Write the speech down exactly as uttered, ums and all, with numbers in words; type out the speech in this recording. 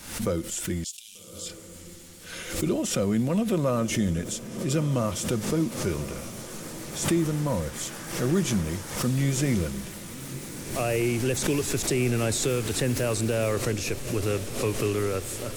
boats these days. But also in one of the large units is a master boat builder, Stephen Morris, originally from New Zealand. I left school at fifteen and I served a ten thousand hour apprenticeship with a boat builder, a, a